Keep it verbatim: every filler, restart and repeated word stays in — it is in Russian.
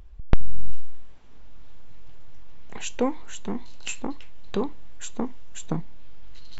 что что что то что что